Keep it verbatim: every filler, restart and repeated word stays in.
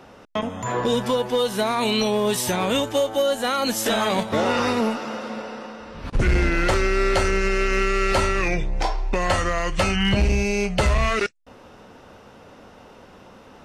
O popozão no chão, e o popozão no chão. Eu parado no